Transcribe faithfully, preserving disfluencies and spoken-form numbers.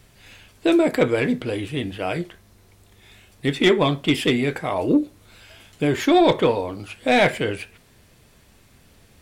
They make a very pleasing sight. If you want to see a cow, they're short horns, asses.